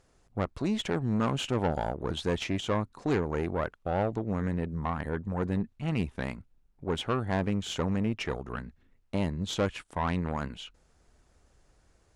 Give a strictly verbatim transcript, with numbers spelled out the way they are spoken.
What pleased her most of all was that she saw clearly what all the women admired more than anything was her having so many children, and such fine ones.